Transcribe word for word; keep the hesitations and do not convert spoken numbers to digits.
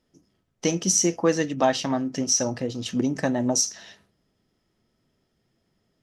tem que ser coisa de baixa manutenção que a gente brinca, né? Mas